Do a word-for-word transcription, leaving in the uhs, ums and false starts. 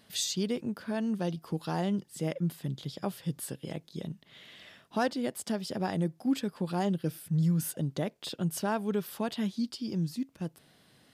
schädigen können, weil die Korallen sehr empfindlich auf Hitze reagieren. Heute jetzt habe ich aber eine gute Korallenriff-News entdeckt. Und zwar wurde vor Tahiti im Südpazifik